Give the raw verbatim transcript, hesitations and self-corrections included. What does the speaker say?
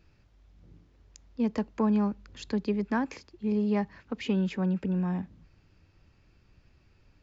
я так понял что девятнадцать или я вообще ничего не понимаю